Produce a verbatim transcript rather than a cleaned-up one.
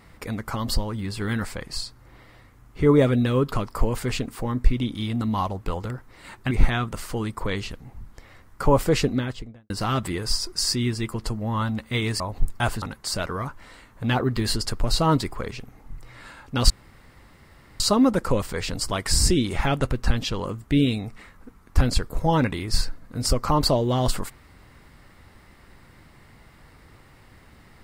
and the COMSOL user interface. Here we have a node called coefficient form P D E in the model builder, and we have the full equation. Coefficient matching then is obvious. C is equal to one, A is zero, F is one, et cetera. And that reduces to Poisson's equation. Now, some of the coefficients, like C, have the potential of being tensor quantities, and so COMSOL allows for